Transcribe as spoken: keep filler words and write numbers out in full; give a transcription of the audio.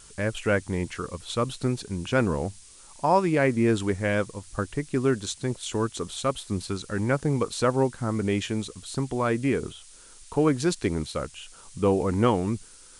abstract nature of substance in general, all the ideas we have of particular distinct sorts of substances are nothing but several combinations of simple ideas, coexisting in such, though unknown,